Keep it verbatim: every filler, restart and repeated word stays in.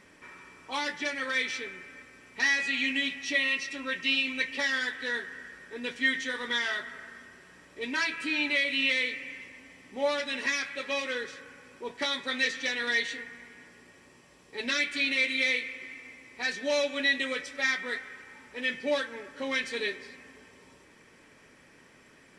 Our generation has a unique chance to redeem the character and the future of America. In nineteen eighty-eight, more than half the voters will come from this generation. And nineteen eighty-eight has woven into its fabric an important coincidence.